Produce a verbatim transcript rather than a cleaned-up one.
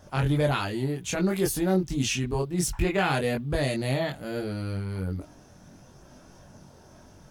arriverai, ci hanno chiesto in anticipo di spiegare bene eh,